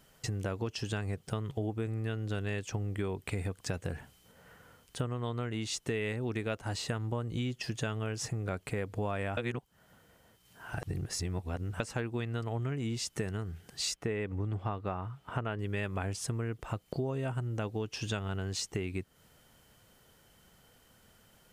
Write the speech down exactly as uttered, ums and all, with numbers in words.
진다고 주장했던 오백 년 전의 종교 개혁자들. 저는 오늘 이 시대에 우리가 다시 한번 이 주장을 생각해 보아야 하기로 하나님과 살고 있는 오늘 이 시대는 시대의 문화가 하나님의 말씀을 바꾸어야 한다고 주장하는 시대이기